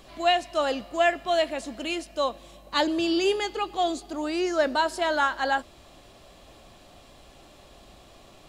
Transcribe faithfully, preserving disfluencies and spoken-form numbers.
puesto el cuerpo de Jesucristo al milímetro construido en base a la, a la